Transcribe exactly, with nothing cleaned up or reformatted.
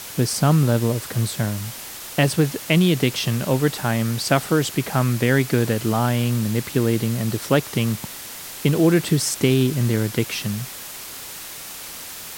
with some level of concern. As with any addiction, over time, sufferers become very good at lying, manipulating, and deflecting in order to stay in their addiction.